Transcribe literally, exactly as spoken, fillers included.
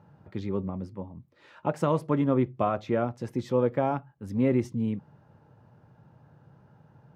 aký život máme s Bohom. Ak sa Hospodinovi páčia cesty človeka, zmieri s ním